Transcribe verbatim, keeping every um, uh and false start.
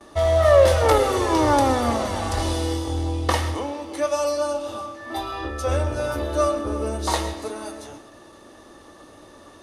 Un cavallo tende il collo verso il prato,